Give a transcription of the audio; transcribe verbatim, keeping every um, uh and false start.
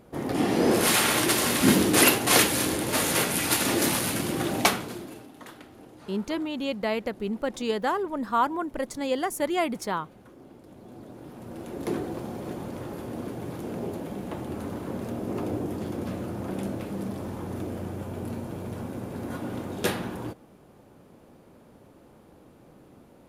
Intermediate டயட்டை பின்பற்றியதால் உன் hormone பிரச்சனை எல்லாம் சரியாயிடுச்சா?